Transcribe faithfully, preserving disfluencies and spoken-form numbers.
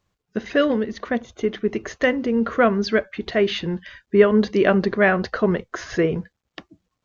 The film is credited with extending Crumb's reputation beyond the underground comics scene.